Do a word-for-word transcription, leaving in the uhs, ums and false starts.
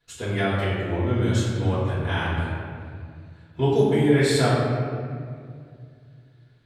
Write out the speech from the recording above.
Sen jälkeen kuulemme myös nuorten ääntä. Lukupiirissä